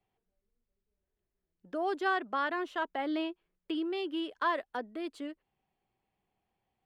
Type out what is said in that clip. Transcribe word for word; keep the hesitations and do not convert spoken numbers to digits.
दो ज्हार बारां शा पैह्‌लें, टीमें गी हर अद्धे च